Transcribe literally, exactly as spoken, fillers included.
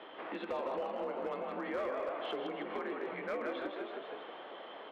is about one point one three zero. So when you put it, you notice